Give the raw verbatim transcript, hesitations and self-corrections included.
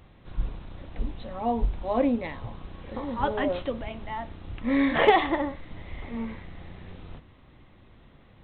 Oops, they're all bloody now. Oh, I'd still bang that.